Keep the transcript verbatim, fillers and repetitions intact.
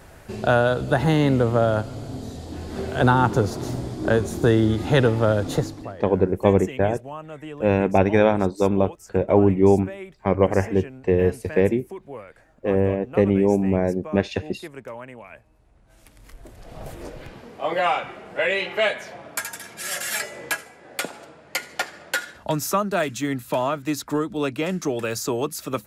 Uh, the hand of a, an artist, it's the head of a chess player. تاخد الريكفري بتاعك. آه بعد كده بقى هنظم لك اول يوم هنروح رحله آه سفاري. آه تاني يوم نتمشى في السوق. On Sunday, June fifth, this group will again draw their swords for the